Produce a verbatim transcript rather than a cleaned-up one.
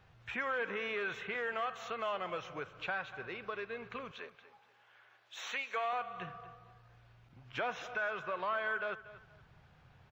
Purity is here not synonymous with chastity, but it includes it. See God just as the liar does